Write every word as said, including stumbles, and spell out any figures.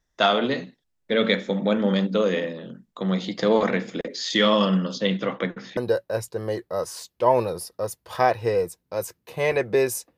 estable, creo que fue un buen momento de, como dijiste vos, reflexión, no sé, introspección. Underestimate us stoners, us potheads, us cannabis